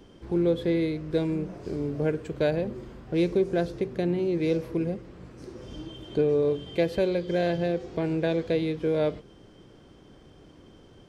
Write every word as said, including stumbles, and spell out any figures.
फूलों से एकदम भर चुका है और ये कोई प्लास्टिक का नहीं, रियल फूल है। तो कैसा लग रहा है पंडाल का ये जो आप